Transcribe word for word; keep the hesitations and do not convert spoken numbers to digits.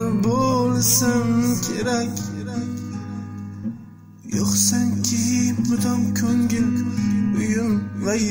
bo'lsam kerak, yo'qsanki mudom ko'ngil uyim va